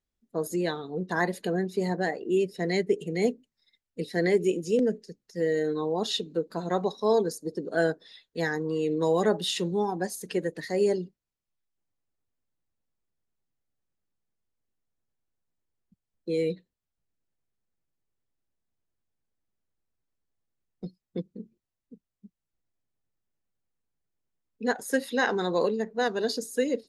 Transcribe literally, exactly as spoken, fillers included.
فظيعة. وانت عارف كمان فيها بقى ايه فنادق هناك. الفنادق دي ما بتتنورش بكهرباء خالص، بتبقى يعني منورة بالشموع بس كده، تخيل. ايه. لا صيف لا، ما انا بقول لك بقى بلاش الصيف.